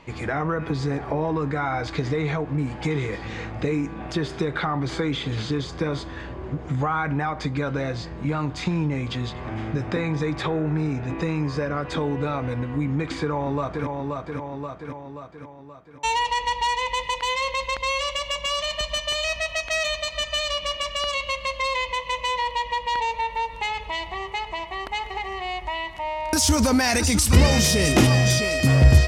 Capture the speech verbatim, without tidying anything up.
I represent all the guys because they helped me get here. They just their conversations, just us riding out together as young teenagers. The things they told me, the things that I told them, and we mixed it all up, it all up, it all up, it all up, it all up, it all up. This rhythmatic explosion.